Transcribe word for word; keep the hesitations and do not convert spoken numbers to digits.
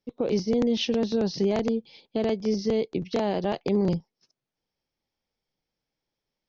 ariko izindi nshuro zose yari yaragiye ibyara imwe.